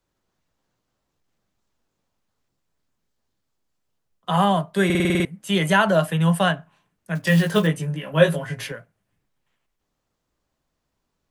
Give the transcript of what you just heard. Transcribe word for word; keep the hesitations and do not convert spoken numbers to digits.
哦，对，姐家的肥牛饭，那真是特别经典，我也总是吃。